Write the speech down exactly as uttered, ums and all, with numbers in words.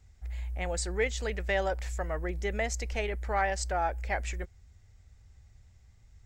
and was originally developed from a redomesticated pariah stock captured in